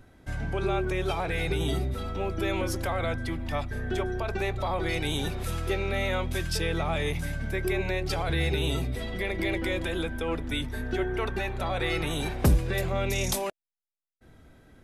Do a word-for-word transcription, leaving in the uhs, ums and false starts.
बुलां ते लारे नी मुँह ते मस्कारा झूठा जो पर्दे पावे नी किन्ने आ पिछे लाए ते किन्ने चारे नी गिन गिन के दिल तोड़ती जो टुटदे तारे नी रेहानी हो